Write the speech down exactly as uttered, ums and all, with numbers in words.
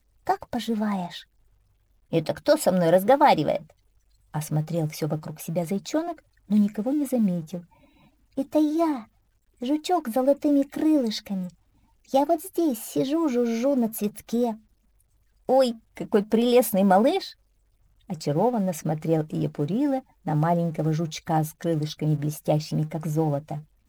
Как поживаешь?» «Это кто со мной разговаривает?» Осмотрел все вокруг себя зайчонок, но никого не заметил. «Это я, жучок с золотыми крылышками. Я вот здесь сижу, жужжу на цветке». «Ой, какой прелестный малыш!» Очарованно смотрел Иепурила на маленького жучка с крылышками блестящими, как золото.